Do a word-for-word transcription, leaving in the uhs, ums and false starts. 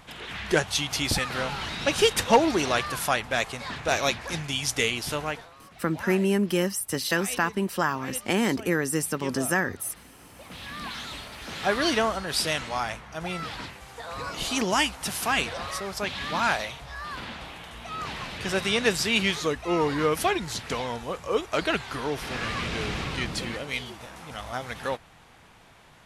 got G T syndrome. Like, he totally liked to fight back in, back, like, in these days, so, like... From premium gifts to show-stopping flowers and irresistible desserts. I really don't understand why. I mean, he liked to fight, so it's like, why? Because at the end of Z, he's like, oh, yeah, fighting's dumb. I, I, I got a girlfriend I need to get to. I mean, you know, having a girl...